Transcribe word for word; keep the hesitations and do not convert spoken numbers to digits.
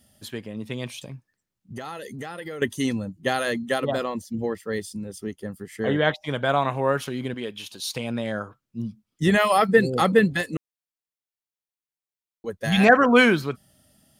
this weekend? Anything interesting? Got it. Got to go to Keeneland. Got to got to yeah. bet on some horse racing this weekend for sure. Are you actually going to bet on a horse, or are you going to be a, just a stand there? You know, I've been I've been betting with that. You never lose with